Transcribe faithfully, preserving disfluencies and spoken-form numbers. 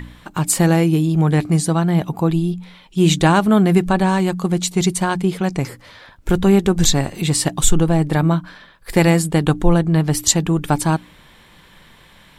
a celé její modernizované okolí již dávno nevypadá jako ve čtyřicátých letech, proto je dobře, že se osudové drama, které zde dopoledne ve středu dvacátého